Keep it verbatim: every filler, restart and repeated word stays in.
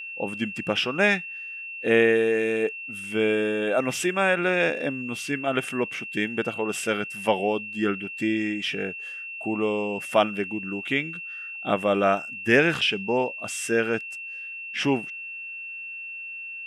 עובדים טיפה שונה, והנושאים האלה הם נושאים א' לא פשוטים, בטח לא לסרט ורוד ילדותי שכולו פן וגוד לוקינג, אבל הדרך שבו הסרט, שוב,